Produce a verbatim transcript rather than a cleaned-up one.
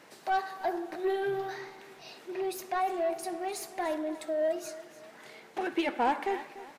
But a blue, blue Spider, it's a real Spider toys. What would Peter Parker?